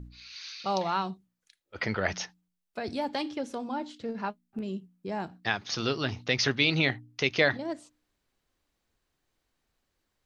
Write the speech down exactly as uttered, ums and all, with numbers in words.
Oh, wow. But congrats. But yeah, thank you so much to have me. Yeah. Absolutely. Thanks for being here. Take care. Yes.